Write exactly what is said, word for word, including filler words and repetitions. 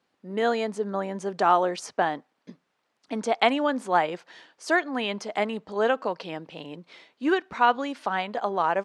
millions and millions of dollars spent into anyone's life, certainly into any political campaign, you would probably find a lot of